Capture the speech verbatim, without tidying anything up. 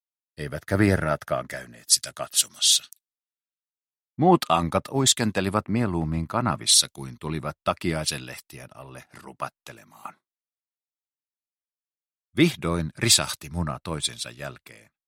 eivätkä vieraatkaan käyneet sitä katsomassa. Muut ankat uiskentelivat mieluummin kanavissa kuin tulivat takiaisenlehtien alle rupattelemaan. Vihdoin risahti muna toisensa jälkeen,